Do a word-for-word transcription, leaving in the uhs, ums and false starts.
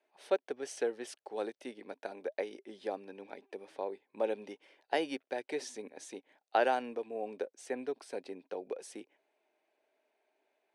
ꯐꯠꯇꯕ ꯁꯔꯚꯤꯁ ꯀ꯭ꯋꯥꯂꯤꯇꯤꯒꯤ ꯃꯇꯥꯡꯗ ꯑꯩ ꯌꯥꯝꯅ ꯅꯨꯡꯉꯥꯏꯇꯕ ꯐꯥꯎꯏ ꯃꯔꯝꯗꯤ ꯑꯩꯒꯤ ꯄꯦꯀꯦꯖꯁꯤꯡ ꯑꯁꯤ ꯑꯔꯥꯟꯕ ꯃꯑꯣꯡꯗ ꯁꯦꯝꯗꯣꯛ-ꯁꯥꯖꯤꯟ ꯇꯧꯕ ꯑꯁꯤ